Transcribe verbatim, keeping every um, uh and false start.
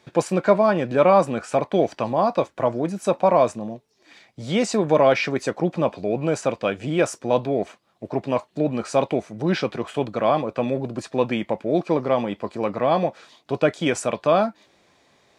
Посынкование для разных сортов томатов проводится по-разному. Если вы выращиваете крупноплодные сорта, вес плодов у крупноплодных сортов выше трёхсот грамм, это могут быть плоды и по полкилограмма, и по килограмму, то такие сорта